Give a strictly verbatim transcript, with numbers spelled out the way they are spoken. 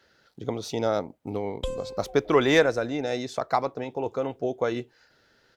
digamos assim, na, no, nas, nas petroleiras ali, né? E isso acaba também colocando um pouco aí